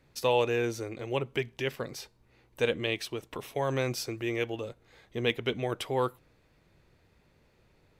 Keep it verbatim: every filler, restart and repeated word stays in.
install it is, and, and what a big difference that it makes with performance and being able to you know, make a bit more torque.